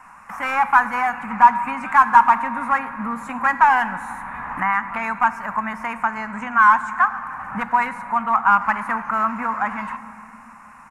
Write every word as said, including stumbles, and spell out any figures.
Comecei a fazer atividade física a partir dos, dos cinquenta anos, né? Que aí eu, passei, eu comecei fazendo ginástica, depois quando apareceu o câmbio, a gente